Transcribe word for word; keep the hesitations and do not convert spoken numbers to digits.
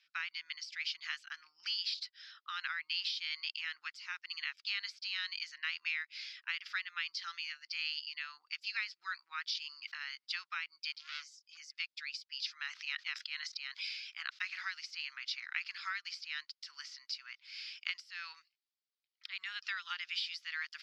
Biden administration has unleashed on our nation, and what's happening in Afghanistan is a nightmare. I had a friend of mine tell me the other day, you know, if you guys weren't watching, uh, Joe Biden did his, his victory speech from Afghan- Afghanistan, and I could hardly stay in my chair. I can hardly stand to listen to it. And so I know that there are a lot of issues that are at the